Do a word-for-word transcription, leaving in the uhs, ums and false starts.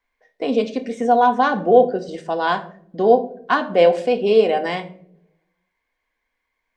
Tem gente que precisa lavar a boca antes de falar do Abel Ferreira, né?